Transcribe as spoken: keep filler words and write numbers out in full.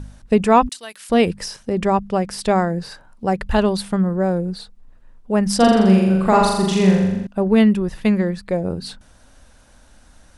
They dropped like flakes, they dropped like stars, like petals from a rose, when suddenly across the June a wind with fingers goes.